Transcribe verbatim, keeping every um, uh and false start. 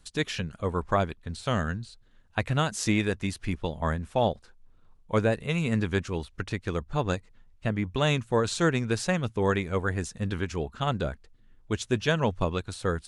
jurisdiction over private concerns, I cannot see that these people are in fault, or that any individual's particular public can be blamed for asserting the same authority over his individual conduct, which the general public asserts